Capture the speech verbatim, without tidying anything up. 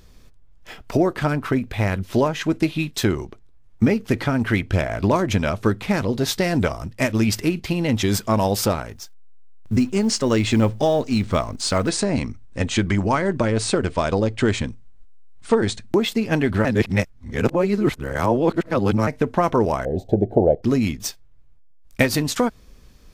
Pour concrete pad flush with the heat tube. Make the concrete pad large enough for cattle to stand on, at least eighteen inches on all sides. The installation of all E-founts are the same and should be wired by a certified electrician. First, push the underground like the proper wires to the correct leads. As instructed.